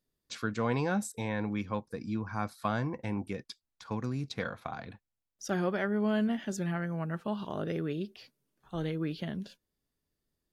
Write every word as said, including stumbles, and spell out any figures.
for joining us, and we hope that you have fun and get totally terrified. So I hope everyone has been having a wonderful holiday week, holiday weekend.